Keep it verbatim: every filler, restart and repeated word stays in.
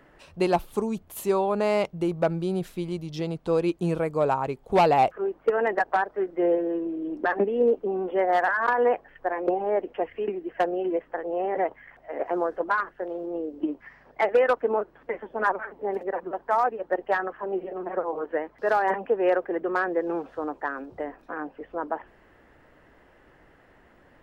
della fruizione dei bambini figli di genitori irregolari. Qual è? Fruizione da parte dei bambini in generale stranieri, cioè figli di famiglie straniere, eh, è molto bassa nei nidi. È vero che molto spesso sono avanti nelle graduatorie perché hanno famiglie numerose, però è anche vero che le domande non sono tante, anzi sono abbastanza.